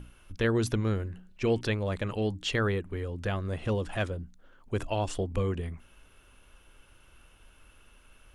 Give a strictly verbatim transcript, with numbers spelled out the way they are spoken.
There was the moon, jolting like an old chariot wheel down the hill of heaven, with awful boding.